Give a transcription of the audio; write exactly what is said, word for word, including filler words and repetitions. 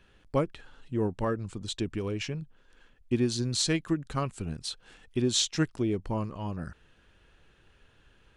But, your pardon for the stipulation, it is in sacred confidence, it is strictly upon honor.